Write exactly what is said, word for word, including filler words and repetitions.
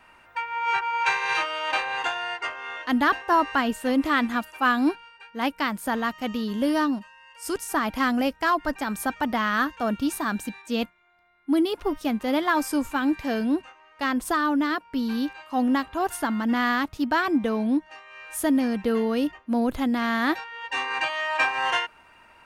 อันดับต่อไปเชิญทานรับฟังรายการสารคดีเรื่องสุดสายทางเลขเก้าประจำสัปดาห์ตอนที่สามสิบเจ็ดมื้อนี้ผู้เขียนจะได้เล่าสู่ฟังถึงการซาวนาปีของนักโทษสัมมนาที่บ้านดงเสนอโดยโมทนา